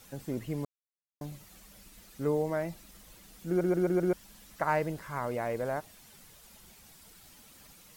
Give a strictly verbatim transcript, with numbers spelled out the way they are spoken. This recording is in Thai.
หนังสือพิมพ์รู้ไหมเรือกลายเป็นข่าวใหญ่ไปแล้ว